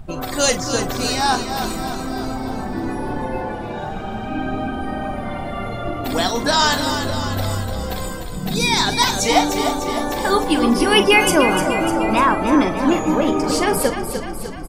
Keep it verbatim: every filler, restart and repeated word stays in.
Good, Sophia. Well done. Yeah, that's it. Hope you enjoyed your tour. Now Luna can't wait to show Sophia.